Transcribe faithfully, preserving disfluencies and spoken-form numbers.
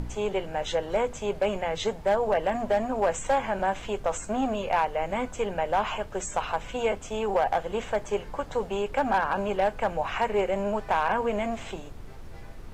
للمجلات بين جدة ولندن، وساهم في تصميم إعلانات الملاحق الصحفية وأغلفة الكتب، كما عمل كمحرر متعاون في